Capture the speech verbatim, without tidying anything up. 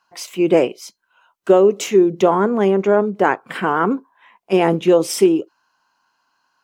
next few days. Go to dawn landrum dot com and you'll see